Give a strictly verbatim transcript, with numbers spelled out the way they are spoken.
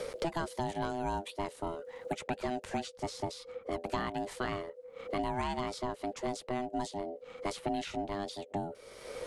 Take off those long robes, therefore, which become priestesses of the guarding fire, and array thyself in transparent muslin, as Phoenician dancers do.